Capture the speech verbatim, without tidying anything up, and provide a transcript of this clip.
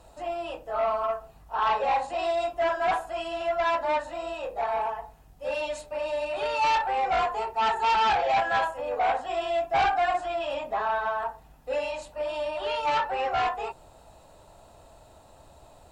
Жито, а я жито носила до жида, ти ж пила, ти казав, я носила жито до жида, ти ж пила, ти